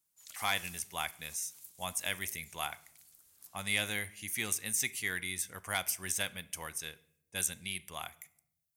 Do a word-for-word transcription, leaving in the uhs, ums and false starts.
pride in his blackness, wants everything black. On the other, he feels insecurities or perhaps resentment towards it, doesn't need black.